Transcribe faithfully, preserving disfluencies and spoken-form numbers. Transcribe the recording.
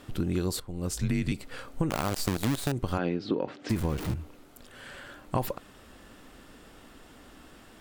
und ihres Hungers ledig und aßen süßen Brei, so oft sie wollten. Auf